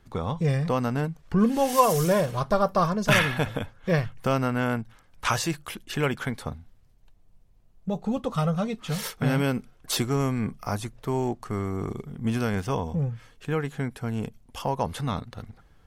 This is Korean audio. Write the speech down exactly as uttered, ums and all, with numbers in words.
고요. 예. 또 하나는 블룸버그가 원래 왔다 갔다 하는 사람입니다. 예. 또 하나는 다시 힐러리 클린턴. 뭐 그것도 가능하겠죠. 왜냐하면 예. 지금 아직도 그 민주당에서 음. 힐러리 클린턴이 파워가 엄청나답니다.